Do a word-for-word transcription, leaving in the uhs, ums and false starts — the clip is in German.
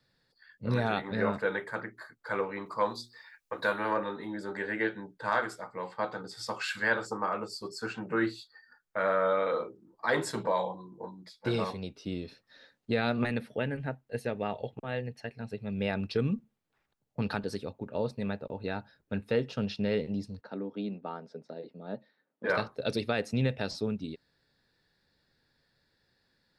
damit du Ja, irgendwie auf ja. deine Kat- Kalorien kommst. Und dann, wenn man dann irgendwie so einen geregelten Tagesablauf hat, dann ist es auch schwer, das immer alles so zwischendurch äh, einzubauen. Und ja, Definitiv. Ja, meine Freundin hat es ja war auch mal eine Zeit lang, sag ich mal, mehr im Gym und kannte sich auch gut aus. Und die meinte auch, ja, man fällt schon schnell in diesen Kalorienwahnsinn, sag ich mal. Und ich ja, dachte, also ich war jetzt nie eine Person, die